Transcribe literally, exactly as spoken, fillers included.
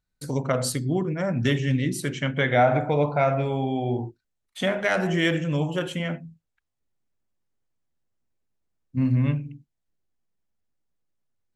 colocado seguro, né? Desde o início eu tinha pegado e colocado, tinha ganhado dinheiro de novo, já tinha. Uhum.